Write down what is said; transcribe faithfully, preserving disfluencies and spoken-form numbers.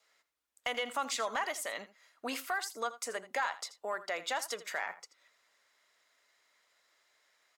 And in functional medicine, we first look to the gut or digestive tract